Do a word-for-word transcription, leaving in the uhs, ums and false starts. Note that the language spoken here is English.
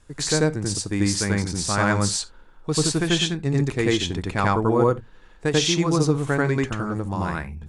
Acceptance of these things in silence was sufficient indication to Cowperwood that she was of a friendly turn of mind.